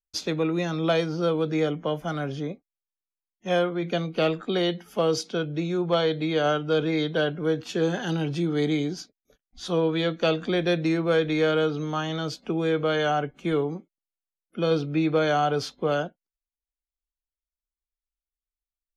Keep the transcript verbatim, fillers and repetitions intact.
table we analyze uh, with the help of energy. Here we can calculate first uh, du by dr, the rate at which uh, energy varies. So we have calculated du by dr as minus two a by r cube plus b by r square.